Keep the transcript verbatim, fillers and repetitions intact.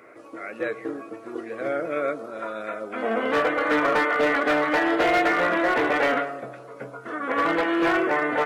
على شد الهاوي